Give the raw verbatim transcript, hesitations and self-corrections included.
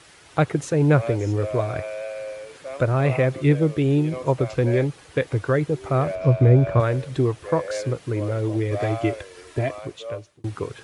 I could say nothing in reply, but I have ever been of opinion that the greater part of mankind do approximately know where they get that which does them good.